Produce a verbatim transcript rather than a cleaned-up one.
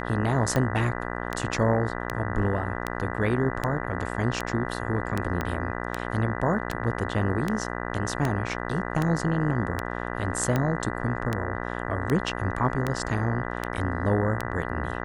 He now sent back to Charles of Blois the greater part of the French troops who accompanied him, and embarked with the Genoese and Spanish, eight thousand in number, and sailed to Quimperle, a rich and populous town in Lower Brittany.